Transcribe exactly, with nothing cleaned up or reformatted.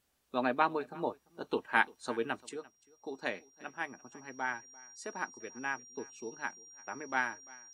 vào ngày ba mươi tháng một đã tụt hạng so với năm trước. Cụ thể, năm hai nghìn không trăm hai mươi ba, xếp hạng của Việt Nam tụt xuống hạng tám mươi ba,